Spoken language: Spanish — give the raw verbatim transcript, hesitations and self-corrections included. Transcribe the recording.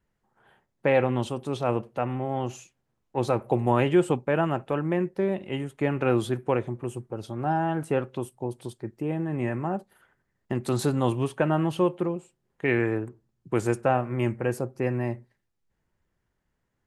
pero nosotros adoptamos, o sea, como ellos operan actualmente, ellos quieren reducir, por ejemplo, su personal, ciertos costos que tienen y demás. Entonces nos buscan a nosotros, que pues esta, mi empresa tiene